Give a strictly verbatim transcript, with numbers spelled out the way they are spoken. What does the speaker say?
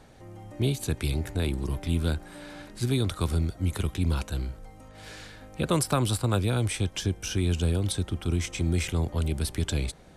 Miejsce piękne i urokliwe, z wyjątkowym mikroklimatem. Jadąc tam zastanawiałem się, czy przyjeżdżający tu turyści myślą o niebezpieczeństwie.